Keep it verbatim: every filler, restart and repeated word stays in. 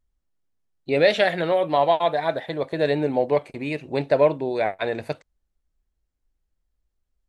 يا باشا احنا نقعد مع بعض قعده حلوه كده، لان الموضوع كبير، وانت برضو يعني اللي فات